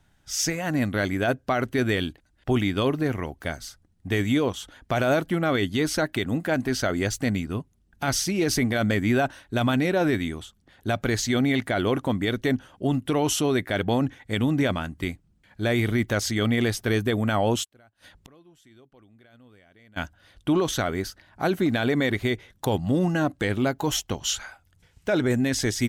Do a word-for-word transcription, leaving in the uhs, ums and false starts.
sean en realidad parte del pulidor de rocas de Dios para darte una belleza que nunca antes habías tenido? Así es en gran medida la manera de Dios. La presión y el calor convierten un trozo de carbón en un diamante. La irritación y el estrés de una ostra producido por un grano de arena, tú lo sabes, al final emerge como una perla costosa. Tal vez necesites